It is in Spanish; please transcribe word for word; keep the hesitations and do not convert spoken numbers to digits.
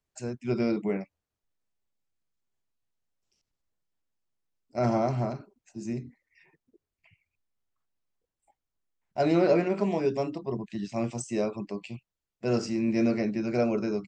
Ese tiroteo es bueno. Ajá, ajá. Sí, sí. A mí, no- a mí no me conmovió tanto, pero porque yo estaba muy fastidiado con Tokio. Pero sí entiendo que, entiendo que la muerte de Tokio